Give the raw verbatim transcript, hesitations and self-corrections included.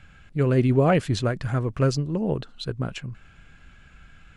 "Your lady wife is like to have a pleasant lord," said Matcham.